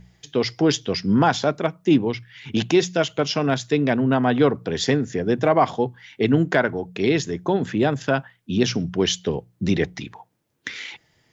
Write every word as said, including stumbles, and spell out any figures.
estos puestos más atractivos y que estas personas tengan una mayor presencia de trabajo en un cargo que es de confianza y es un puesto directivo.